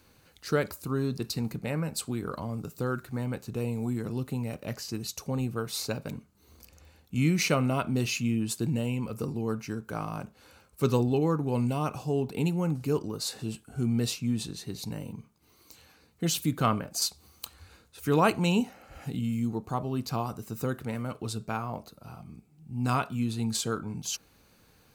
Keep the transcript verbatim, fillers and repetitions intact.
trek through the Ten Commandments. We are on the third commandment today, and we are looking at Exodus twenty, verse seven. You shall not misuse the name of the Lord your God, for the Lord will not hold anyone guiltless who misuses his name. Here's a few comments. So if you're like me, you were probably taught that the third commandment was about um, not using certain